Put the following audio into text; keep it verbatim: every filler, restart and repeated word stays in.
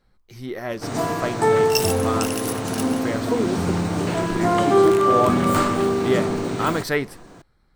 he is finally back first on. Yeah, I'm excited.